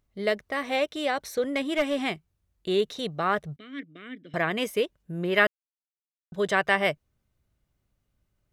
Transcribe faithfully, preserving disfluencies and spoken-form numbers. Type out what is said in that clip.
लगता है कि आप सुन नहीं रहे हैं। एक ही बात बार बार दोहराने से मेरा हो जाता है।